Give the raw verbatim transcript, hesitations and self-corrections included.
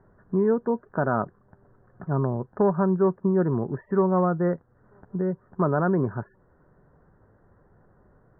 乳幼頭期からあの頭半上筋よりも後ろ側で、で、まあ、斜めに走